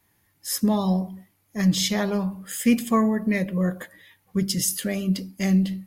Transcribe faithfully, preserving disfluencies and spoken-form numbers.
Small and shallow feed-forward network which is trained and